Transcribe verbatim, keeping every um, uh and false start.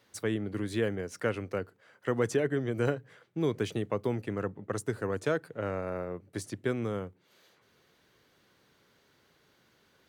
своими друзьями, скажем так, работягами, да, ну, точнее, потомками раб- простых работяг, а, постепенно